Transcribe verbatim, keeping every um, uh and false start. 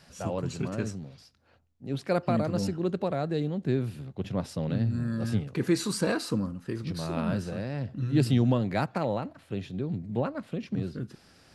Da Sim, hora demais, moço. E os caras pararam Muito na bom. segunda temporada e aí não teve continuação, né? Hum, Assim, porque fez sucesso, mano. Fez muito demais, sucesso. é. E assim, Hum, o mangá tá lá na frente, entendeu? Lá na frente com mesmo. certeza.